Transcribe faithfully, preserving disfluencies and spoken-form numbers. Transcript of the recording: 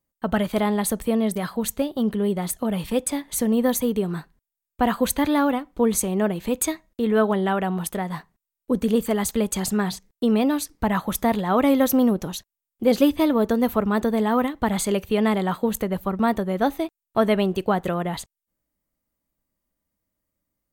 Aparecerán las opciones de ajuste incluidas hora y fecha, sonidos e idioma. Para ajustar la hora, pulse en hora y fecha y luego en la hora mostrada. Utilice las flechas más y menos para ajustar la hora y los minutos. Deslice el botón de formato de la hora para seleccionar el ajuste de formato de doce o de veinticuatro horas.